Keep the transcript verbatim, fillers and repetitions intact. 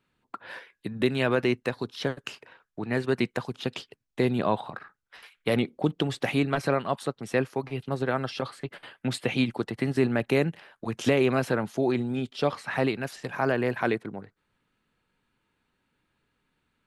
الدنيا بدأت تاخد شكل، والناس بدأت تاخد شكل تاني آخر. يعني كنت مستحيل، مثلا ابسط مثال في وجهة نظري انا الشخصي، مستحيل كنت تنزل مكان وتلاقي مثلا فوق ال مية شخص حالق نفس الحلقه اللي هي حلقه المولد.